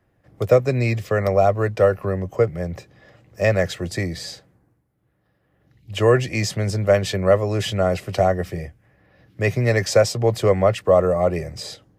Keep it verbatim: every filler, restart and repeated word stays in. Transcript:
without the need for an elaborate darkroom equipment and expertise. George Eastman's invention revolutionized photography, making it accessible to a much broader audience.